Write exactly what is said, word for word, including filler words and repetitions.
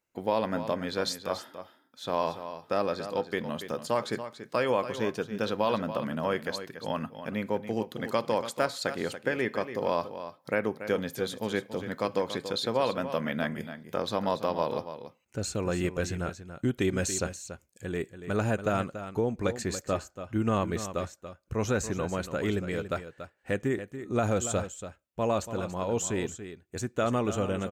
valmentamisesta saa tällaisista opinnoista, että saako, tajuaako siitä, että mitä se valmentaminen oikeasti on. Ja niin kuin on puhuttu, niin katoako tässäkin, jos peli katoaa reduktionistisessa osittelussa, niin katoako itse asiassa se valmentaminenkin tällä samalla tavalla. Tässä ollaan J P siinä ytimessä, eli me lähdetään kompleksista, dynaamista, prosessinomaista ilmiötä heti lähössä palastelemaan osiin, ja sitten analysoidaan